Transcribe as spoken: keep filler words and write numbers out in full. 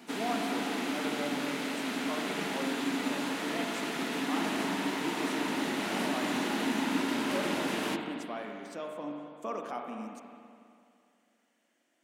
Via your cell phone, photocopying